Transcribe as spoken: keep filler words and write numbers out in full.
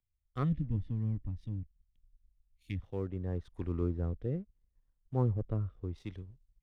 আঠ বছৰৰ পাছত শেষৰ দিনা স্কুললৈ যাওঁতে মই হতাশ হৈছিলোঁ।